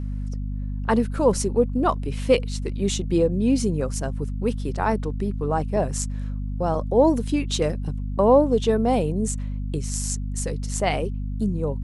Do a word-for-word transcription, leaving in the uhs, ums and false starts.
And of course it would not be fit that you should be amusing yourself with wicked idle people like us, while all the future of all the Germains is, so to say, in your